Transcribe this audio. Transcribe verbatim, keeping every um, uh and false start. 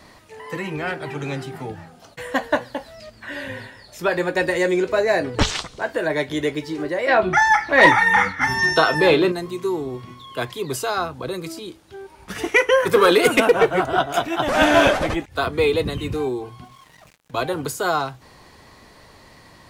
Teringat aku dengan Ciko. Sebab dia makan tak ayam minggu lepas kan? Patutlah kaki dia kecil macam ayam. Kan? Tak balance nanti tu. Kaki besar, badan kecil. Betul balik. Tak balance nanti tu. Badan besar,